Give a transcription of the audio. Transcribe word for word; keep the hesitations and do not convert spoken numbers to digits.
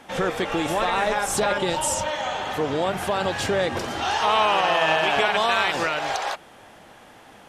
Perfectly five seconds for one final trick. Oh, we got a nine run.